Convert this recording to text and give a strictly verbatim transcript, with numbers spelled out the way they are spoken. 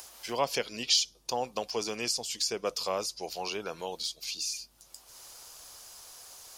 Purafernich tente d'empoisonner sans succès Batraz pour venger la mort de son fils.